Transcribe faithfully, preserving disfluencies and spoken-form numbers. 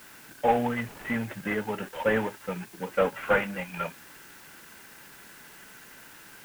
always seemed to be able to play with them without frightening them.